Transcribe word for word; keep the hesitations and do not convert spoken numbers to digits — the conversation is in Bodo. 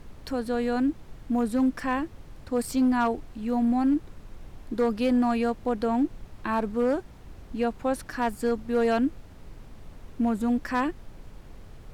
थजयन मजुंखा थसिङाव यमन दगेनयपदं आरबो यफसखाजोबयन मजुंखा